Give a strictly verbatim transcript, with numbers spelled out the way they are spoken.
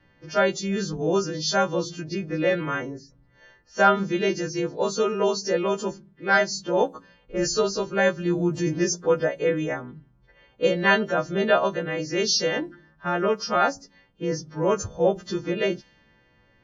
try to use hoes and shovels to dig the landmines. Some villages have also lost a lot of livestock, a source of livelihood in this border area. A non-governmental organization, Hallo Trust, has brought hope to village